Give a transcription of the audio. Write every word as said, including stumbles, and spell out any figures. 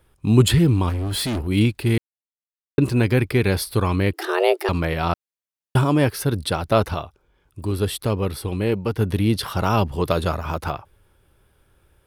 मुझे मायूसी हुई कि बेसेंट नगर के रेस्तरां में खाने का मयार, जहाँ मैं अक्सर जाता था, गुज़श्ता बरसों में बतदरीज खराब होता जा रहा था।